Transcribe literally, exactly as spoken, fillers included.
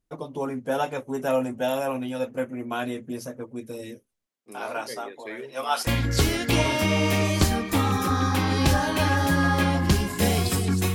con tu olimpiada que fuiste a la olimpiada de los niños de preprimaria y piensas que fuiste a no, arrasar por ahí. Yo así.